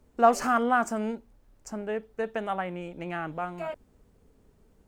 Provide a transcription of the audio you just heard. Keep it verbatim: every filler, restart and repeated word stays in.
แล้วฉันล่ะฉันฉันได้ได้เป็นอะไรในในงานบ้าง